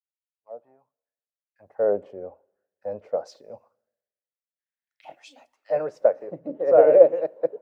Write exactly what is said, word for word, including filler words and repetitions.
love you, encourage you, and trust you. And respect you. And respect you. Sorry.